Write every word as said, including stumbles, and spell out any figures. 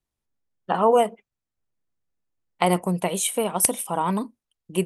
لا هو انا كنت عايش في عصر الفراعنه